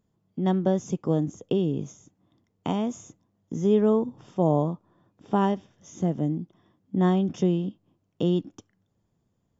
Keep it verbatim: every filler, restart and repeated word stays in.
number sequence is S zero four five seven nine three eight